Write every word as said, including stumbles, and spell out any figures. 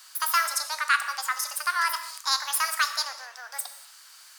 A gente entrou em contato com o pessoal do Instituto Santa Rosa, é, conversamos com a R T do, do, do, do